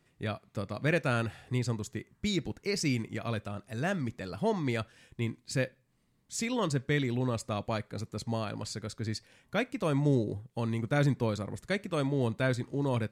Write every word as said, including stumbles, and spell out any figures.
ja tota, vedetään niin sanotusti piiput esiin ja aletaan lämmitellä hommia, niin se silloin se peli lunastaa paikkansa tässä maailmassa, koska siis kaikki toi muu on niinku täysin toisarvoista. Kaikki toi muu on täysin unohdettu.